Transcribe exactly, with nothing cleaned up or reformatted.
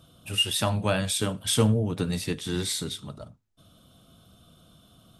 就是相关生生物的那些知识什么的。